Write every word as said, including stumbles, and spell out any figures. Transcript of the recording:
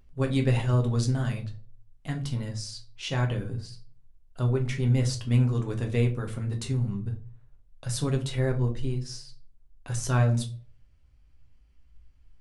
What ye beheld was night, emptiness, shadows, a wintry mist mingled with a vapor from the tomb, a sort of terrible peace, a silence